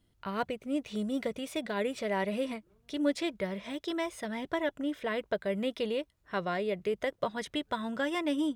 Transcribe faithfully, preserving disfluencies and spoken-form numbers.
आप इतनी धीमी गति से गाड़ी चला रहे हैं कि मुझे डर है कि मैं समय पर अपनी फ्लाइट पकड़ने के लिए हवाई अड्डे तक पहुँच भी पाऊँगा या नहीं।